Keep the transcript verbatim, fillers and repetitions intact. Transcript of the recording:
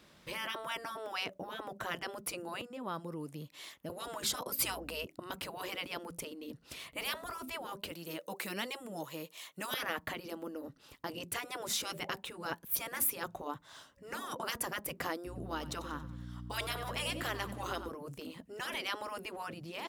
Hera mwena ũmwe wa mũkanda mũting'oe-inĩ wa mũrũthi naguo mũico ũcio ũngĩ makĩwohereria mũtĩ-inĩ. Rĩrĩa mũrũthi wokĩrire ũkĩona nĩ muohe nĩ warakarire mũno agĩĩta nyamũ ciothe akiuga ciana ciakwa no gatagatĩ kanyu wa njoha o nyamũ ĩgĩkana kuoha mũrũthi no rĩrĩa mũrũthi woririe